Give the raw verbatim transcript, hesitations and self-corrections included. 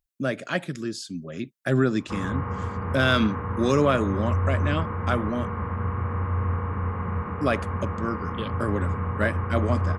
like I could lose some weight. I really can. Um, what do I want right now? I want like a burger yeah. or whatever, right? I want that.